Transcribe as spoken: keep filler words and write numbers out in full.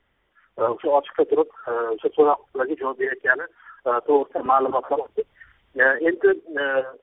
o'sha ochiqda turib o'sha so'roqlarga javob berayotgani to'g'risida ma'lumotlar oldik. Endi